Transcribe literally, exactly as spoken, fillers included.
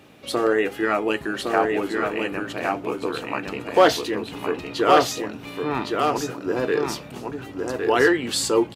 Sorry if you're not Lakers. Sorry if you're not Lakers. Cowboys. Those are my team. Question for Justin. For Justin. That is. Why are you so